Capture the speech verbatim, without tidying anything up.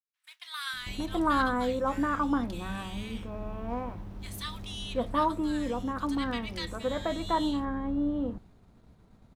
ไม่เป็นไรไม่เป็นไรรอบหน้าเอาใหม่ไงแกอย่าเศร้าดีอย่าเศร้าดีรอบหน้าเอาใหม่เราจะได้ไปด้วยกันไง